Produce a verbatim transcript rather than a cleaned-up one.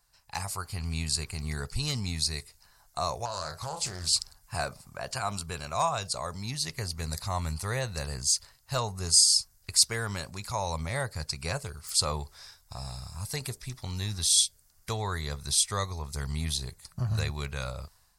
African music and European music, uh, while our cultures have at times been at odds, our music has been the common thread that has held this experiment we call America together. So uh, I think if people knew the story of the struggle of their music, mm-hmm. they would uh,